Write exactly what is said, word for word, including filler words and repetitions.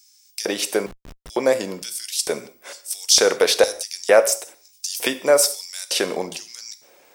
Gerichten ohnehin befürchten. Forscher bestätigen jetzt, die Fitness von Mädchen und Jungen